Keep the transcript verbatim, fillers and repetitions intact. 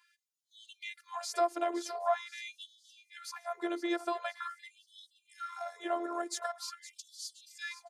make more stuff, and I was writing. It was like, I'm gonna be a filmmaker. Uh, you know, I'm gonna write scripts. Thing.